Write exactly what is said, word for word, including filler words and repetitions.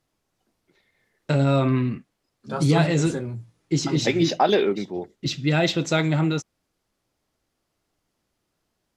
Ähm, ja, also ich, ich, eigentlich ich, alle irgendwo. Ich, ja, ich würde sagen, wir haben das